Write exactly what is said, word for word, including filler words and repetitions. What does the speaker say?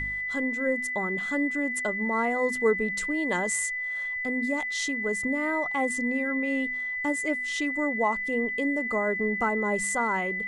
Hundreds on hundreds of miles were between us, and yet she was now as near me as if she were walking in the garden by my side.